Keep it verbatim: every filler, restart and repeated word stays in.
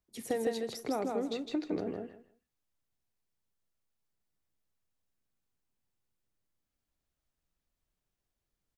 İki senede çıkması lazım. Çıkacak mı?